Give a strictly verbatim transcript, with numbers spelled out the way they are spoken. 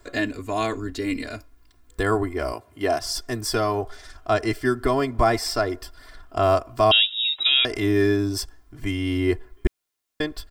and Vah Rudania. There we go. Yes. And so uh, if you're going by sight, uh, Vah is the